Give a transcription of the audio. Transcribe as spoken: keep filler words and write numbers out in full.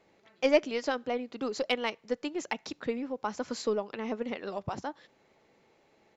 Exactly, that's what I'm planning to do. So and like the thing is I keep craving for pasta for so long and I haven't had a lot of pasta.